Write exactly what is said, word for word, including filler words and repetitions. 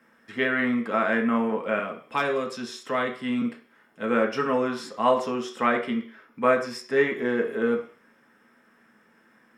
hearing, I know uh, pilots is striking, uh, journalists also striking, but they uh, uh,